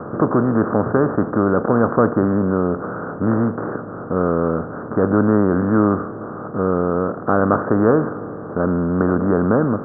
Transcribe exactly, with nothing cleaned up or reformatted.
Un peu connu des Français, c'est que la première fois qu'il y a eu une musique euh, qui a donné lieu euh, à la Marseillaise, la mélodie elle-même,